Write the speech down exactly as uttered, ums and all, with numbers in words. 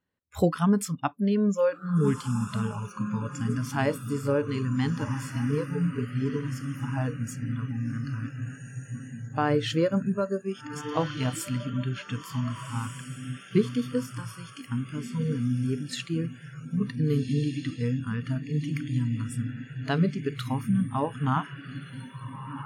Programme zum Abnehmen sollten multimodal aufgebaut sein. Das heißt, sie sollten Elemente aus Ernährung, Bewegungs- und Verhaltensänderungen enthalten. Bei schwerem Übergewicht ist auch ärztliche Unterstützung gefragt. Wichtig ist, dass sich die Anpassungen im Lebensstil gut in den individuellen Alltag integrieren lassen, damit die Betroffenen auch nach